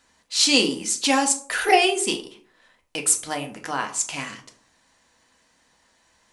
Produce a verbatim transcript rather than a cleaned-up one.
"She's just crazy," explained the glass cat.